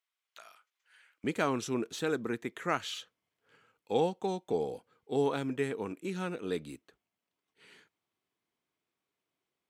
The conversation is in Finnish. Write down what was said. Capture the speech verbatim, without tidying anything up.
Mikä on sun celebrity crush? O K K, O M D on ihan legit.